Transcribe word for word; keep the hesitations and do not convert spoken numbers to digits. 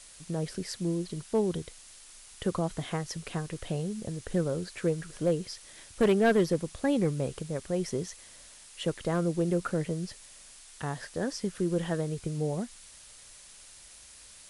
nicely smoothed and folded, took off the handsome counterpane and the pillows trimmed with lace, putting others of a plainer make in their places, shook down the window curtains, asked us if we would have anything more.